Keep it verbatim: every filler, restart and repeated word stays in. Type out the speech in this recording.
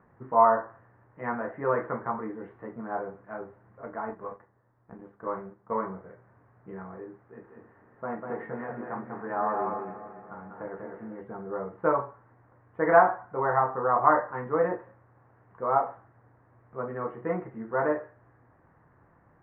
too far, and I feel like some companies are just taking that as, as a guidebook and just going going with it. You know, it's, it's, it's science fiction that becomes some reality um, ten or fifteen years down the road. So check it out, The Warehouse by Rob Hart. I enjoyed it. Go out, let me know what you think if you've read it.